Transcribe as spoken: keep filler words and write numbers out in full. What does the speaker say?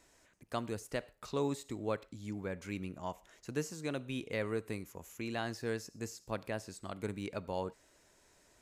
come to a step close to what you were dreaming of. So this is going to be everything for freelancers. This podcast is not going to be about